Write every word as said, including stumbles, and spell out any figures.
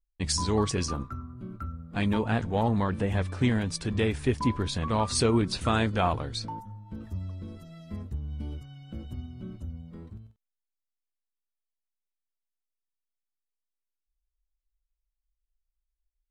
Exorcism. I know at Walmart they have clearance today, fifty percent off, so it's five dollars.